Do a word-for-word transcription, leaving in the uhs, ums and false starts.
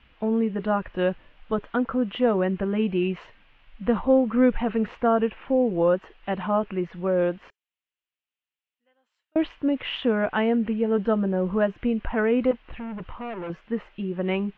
Only the doctor, but Uncle Joe and the ladies, the whole group having started forward at Hartley's words. "Let us first make sure I am the yellow domino who has been paraded through the parlors this evening.